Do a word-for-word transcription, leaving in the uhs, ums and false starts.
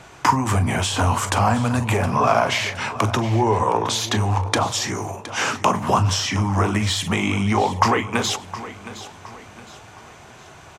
Proven yourself time and again, Lash, but the world still doubts you. But once you release me, your greatness